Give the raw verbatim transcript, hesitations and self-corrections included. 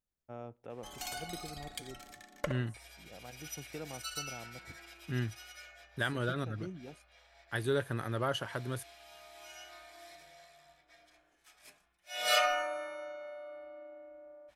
آه، كنت كنت بحب كيفن هارت جدا. امم بس يعني ما عنديش مشكله مع السمر عامه. امم لا يا بس عم، لا انا الفكره أنا ليه يا اسطى؟ عايز اقول لك، انا انا بعشق حد مثلا.